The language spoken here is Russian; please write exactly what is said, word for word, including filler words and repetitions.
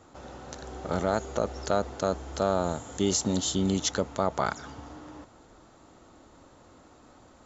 ратататата песня синичка папа